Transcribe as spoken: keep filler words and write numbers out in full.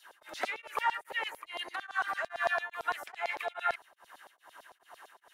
Jesus is in the